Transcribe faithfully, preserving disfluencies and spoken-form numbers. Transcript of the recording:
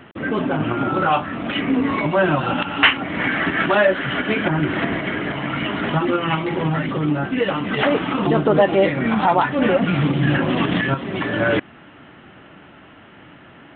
都长不了，没有，没没干。ちょっとだけ皮。